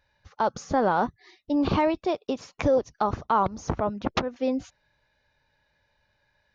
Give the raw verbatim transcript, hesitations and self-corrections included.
Uppsala inherited its coat of arms from the province.